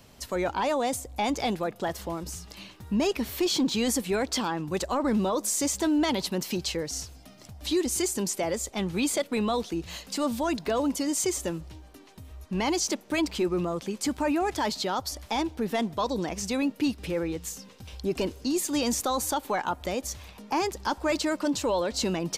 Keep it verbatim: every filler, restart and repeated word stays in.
for your iOS and Android platforms. Make efficient use of your time with our remote system management features. View the system status and reset remotely to avoid going to the system. Manage the print queue remotely to prioritize jobs and prevent bottlenecks during peak periods. You can easily install software updates and upgrade your controller to maintain